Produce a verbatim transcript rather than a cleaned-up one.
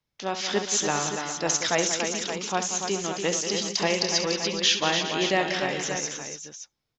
Dwa-Fritzlar. Das Kreisgebiet umfasst den nordwestlichen Teil des heutigen Schwalm-Eder-Kreises.